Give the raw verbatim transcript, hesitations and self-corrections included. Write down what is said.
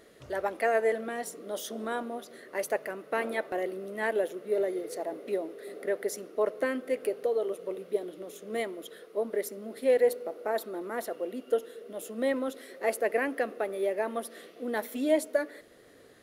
La bancada del M A S nos sumamos a esta campaña para eliminar la rubiola y el sarampión. Creo que es importante que todos los bolivianos nos sumemos, hombres y mujeres, papás, mamás, abuelitos, nos sumemos a esta gran campaña y hagamos una fiesta.